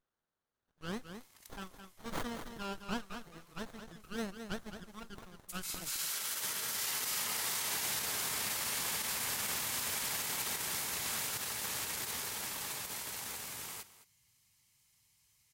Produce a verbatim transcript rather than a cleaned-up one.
right? And, and this is, you know, I, I, I think it's great, I think it's wonderful.